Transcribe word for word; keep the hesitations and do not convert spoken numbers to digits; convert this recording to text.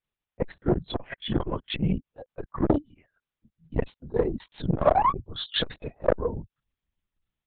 experts of geology agree. Yesterday's tsunami was just a herald.